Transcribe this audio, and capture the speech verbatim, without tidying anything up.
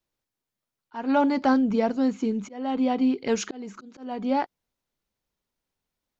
Arlo honetan diharduen zientzialariari euskal hizkuntzalaria esaten zaio.